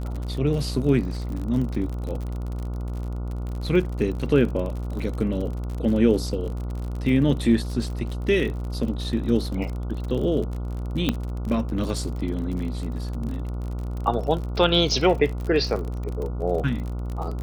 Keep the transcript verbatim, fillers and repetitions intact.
それはすごいですね。なんていうか、それって例えば顧客のこの要素っていうのを抽出してきて、その要素を持ってる人をにバーって流すっていうようなイメージですよね。あ、もう本当に自分もびっくりしたんですけども、はい、あの